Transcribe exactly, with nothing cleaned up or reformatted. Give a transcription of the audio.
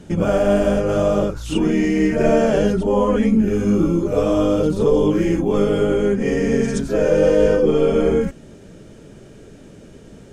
Manna, sweet as morning dew, God's holy word is ever